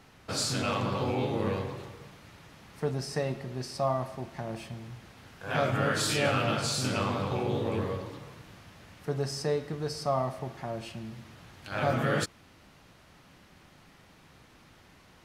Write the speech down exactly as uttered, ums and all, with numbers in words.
and on the whole world. For the sake of this sorrowful passion, have mercy on us and on the whole world. For the sake of this sorrowful passion, have mercy.